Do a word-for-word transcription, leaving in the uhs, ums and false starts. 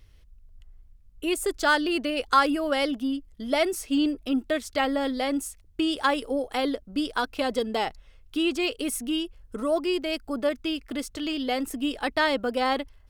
इस चाल्ली दे आई ओ ऐल्ल गी लेंसहीन Interstellar lens P I O L बी आखेआ जंदा ऐ की जे इसगी रोगी दे कुदरती क्रिस्टली लेंस गी हटाए बगैर